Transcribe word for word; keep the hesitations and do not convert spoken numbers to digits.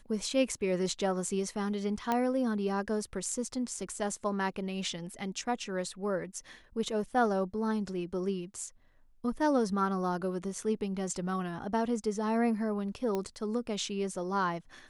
With Shakespeare, this jealousy is founded entirely on Iago's persistent, successful machinations and treacherous words, which Othello blindly believes. Othello's monologue over the sleeping Desdemona about his desiring her when killed to look as she is alive